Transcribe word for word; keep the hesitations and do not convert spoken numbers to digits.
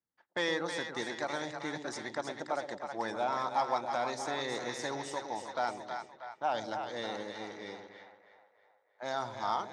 pero se tiene que revestir específicamente para que pueda aguantar ese, ese uso constante, ¿sabes? La- eh, eh, eh, eh, ajá.